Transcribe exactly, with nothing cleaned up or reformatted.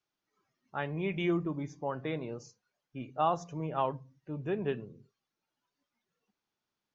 I need you to be spontaneous. He asked me out to Dunedin.